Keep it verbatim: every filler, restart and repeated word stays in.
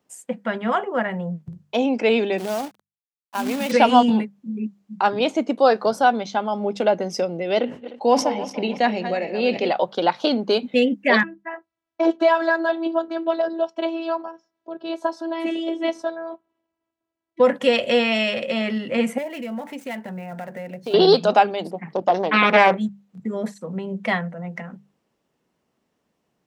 español y guaraní. Es increíble, ¿no? A mí me llama, a mí ese tipo de cosas me llama mucho la atención, de ver cosas escritas en guaraní que la, o que la gente esté hablando al mismo tiempo los, los tres idiomas, porque esa zona sí. es de eso, ¿no? Porque eh, el, ese es el idioma oficial también, aparte del español. Sí, totalmente, totalmente. Maravilloso, me encanta, me encanta.